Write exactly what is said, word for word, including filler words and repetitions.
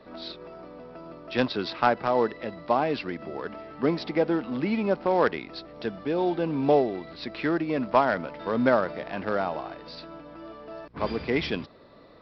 GENSA's high-powered advisory board brings together leading authorities to build and mold the security environment for America and her allies. Publications